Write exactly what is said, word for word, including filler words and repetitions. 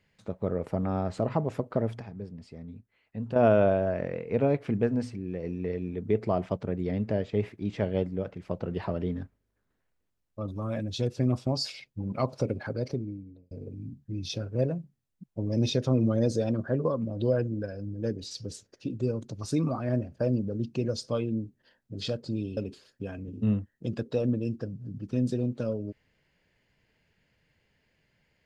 مستقرة. فأنا صراحة بفكر أفتح بيزنس يعني. أنت إيه رأيك في البيزنس اللي, اللي اللي بيطلع الفترة دي؟ يعني أنت شايف إيه شغال دلوقتي الفترة دي حوالينا؟ والله أنا شايف هنا في مصر من أكتر الحاجات اللي اللي شغالة، أو أنا شايفها مميزة يعني وحلوة، موضوع ال- الملابس. بس في دي تفاصيل معينة، فاهم؟ يبقى ليك كده ستايل وشكل مختلف يعني. امم. أنت بتعمل، أنت بتنزل أنت